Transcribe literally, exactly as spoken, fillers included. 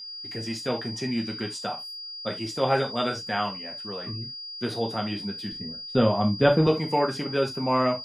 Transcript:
because he still continued the good stuff. Like, he still hasn't let us down yet, really, mm-hmm. this whole time using the two-seamer. So I'm definitely looking forward to see what he does tomorrow.